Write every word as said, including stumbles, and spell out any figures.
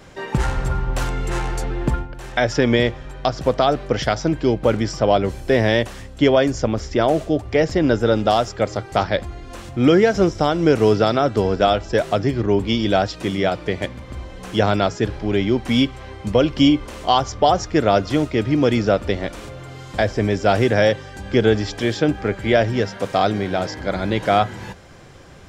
ऐसे में अस्पताल प्रशासन के ऊपर भी सवाल उठते हैं कि वह इन समस्याओं को कैसे नजरअंदाज कर सकता है। लोहिया संस्थान में रोजाना दो हज़ार से अधिक रोगी इलाज के लिए आते हैं। यहाँ न सिर्फ पूरे यूपी बल्कि आसपास के राज्यों के भी मरीज आते हैं। ऐसे में जाहिर है कि रजिस्ट्रेशन प्रक्रिया ही अस्पताल में इलाज कराने का